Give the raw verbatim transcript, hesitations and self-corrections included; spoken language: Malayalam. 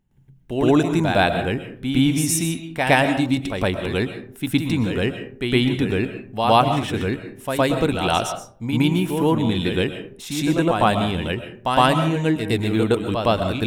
പോളിത്തീൻ ബാഗുകൾ, പി വി സി കാൻഡിവിറ്റ് പൈപ്പുകൾ, ഫിറ്റിംഗുകൾ, പെയിന്റുകൾ, വാർണിഷുകൾ, ഫൈബർ ഗ്ലാസ്, മിനി ഫ്ലോർ മില്ലുകൾ, ശീതളപാനീയങ്ങൾ, പാനീയങ്ങൾ എന്നിവയുടെ ഉൽപ്പാദനത്തിൽ